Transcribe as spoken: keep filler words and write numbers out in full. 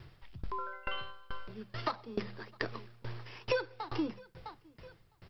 You fucking psycho. You fucking...